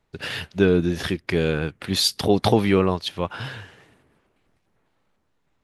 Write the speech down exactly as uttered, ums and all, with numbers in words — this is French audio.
de, de trucs euh, plus trop trop violents, tu vois.